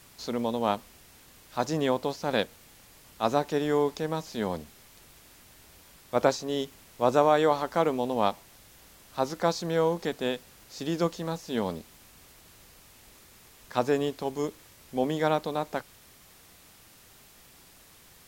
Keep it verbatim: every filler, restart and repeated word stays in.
する者は恥に落とされあざけりを受けますように。私に災いを図る者は恥ずかしみを受けて退きますように。風に飛ぶもみ殻となった